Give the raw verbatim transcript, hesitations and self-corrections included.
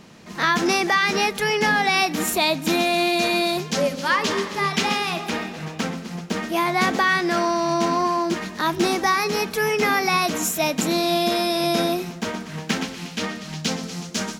A v Nybáně trojnoledí sedí, vyvaží talek, jada bánům. A v Nybáně trojnoledí sedí.